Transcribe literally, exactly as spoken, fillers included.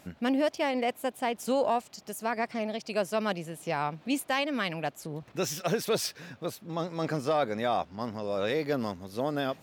Man hört ja in letzter Zeit so oft, das war gar kein richtiger Sommer dieses Jahr. Wie ist deine Meinung dazu? Das ist alles, was, was man, man kann sagen. Ja, manchmal war Regen, manchmal Sonne.